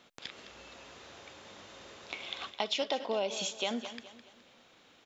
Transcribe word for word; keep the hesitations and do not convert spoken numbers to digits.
А что такое ассистент?